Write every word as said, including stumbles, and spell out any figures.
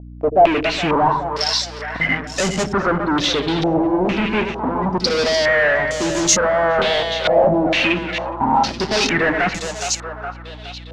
totale da sola è un po' pesantuccia, quindi comunque troverò, ti dicerò, e poi in realtà